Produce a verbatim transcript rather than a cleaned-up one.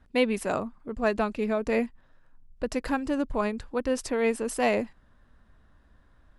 "Maybe so," replied Don Quixote. "But to come to the point, what does Teresa say?"